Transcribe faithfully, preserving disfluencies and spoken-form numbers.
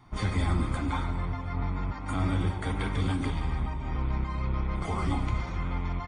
ചകയാൻ നിൽക്കണ്ട. കനല് കെട്ടിട്ടില്ലെങ്കിൽ പൊള്ളും.